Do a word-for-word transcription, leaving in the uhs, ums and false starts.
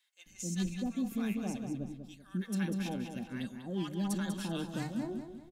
In his second campaign, he earned a title shot. He said, I only want one title shot.